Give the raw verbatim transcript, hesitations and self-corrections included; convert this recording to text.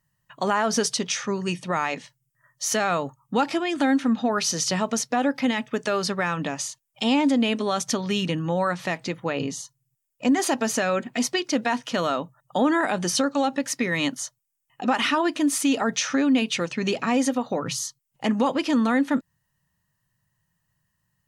allows us to truly thrive. So, what can we learn from horses to help us better connect with those around us and enable us to lead in more effective ways? In this episode, I speak to Beth Killow, owner of the Circle Up Experience, about how we can see our true nature through the eyes of a horse and what we can learn from